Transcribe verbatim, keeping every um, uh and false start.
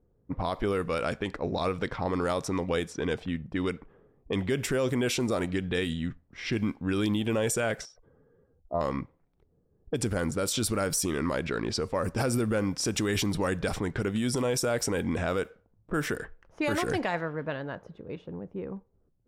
popular, but I think a lot of the common routes in the whites, and if you do it in good trail conditions on a good day, you shouldn't really need an ice axe. Um, it depends. That's just what I've seen in my journey so far. Has there been situations where I definitely could have used an ice axe and I didn't have it? For sure. See, For I don't sure. think I've ever been in that situation with you.